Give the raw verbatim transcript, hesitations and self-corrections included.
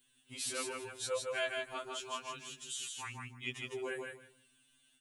He settled himself back and punched to spring into the way.